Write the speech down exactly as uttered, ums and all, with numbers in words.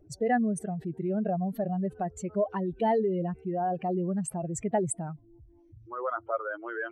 Espera nuestro anfitrión, Ramón Fernández Pacheco, alcalde de la ciudad. Alcalde, buenas tardes. ¿Qué tal está? Muy buenas tardes, muy bien.